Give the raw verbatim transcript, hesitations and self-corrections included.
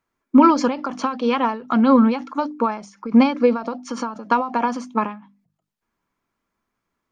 Mullusa rekordsaagi järel on õunu jätkuvalt poes, kuid need võivad otsa saada tavapärasest varem.